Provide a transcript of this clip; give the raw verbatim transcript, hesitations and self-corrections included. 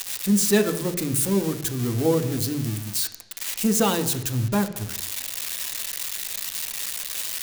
Instead of looking forward to reward his Indians, his eyes are turned backward.